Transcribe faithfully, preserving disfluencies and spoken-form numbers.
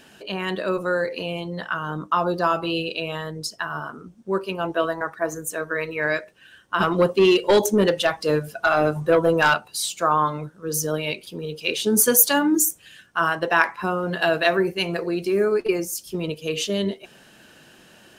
and over in um, Abu Dhabi, and um, working on building our presence over in Europe, um, with the ultimate objective of building up strong, resilient communication systems. Uh, the backbone of everything that we do is communication.